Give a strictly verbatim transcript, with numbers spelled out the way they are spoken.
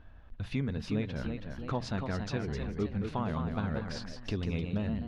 A few minutes later, Cossack artillery opened fire on the barracks, killing eight men.